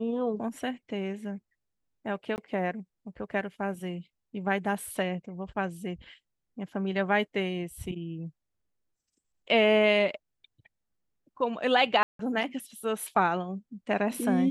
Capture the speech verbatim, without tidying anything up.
Com certeza. É o que eu quero, é o que eu quero fazer. E vai dar certo, eu vou fazer. Minha família vai ter esse é, como, legado, né, que as pessoas falam. Interessante.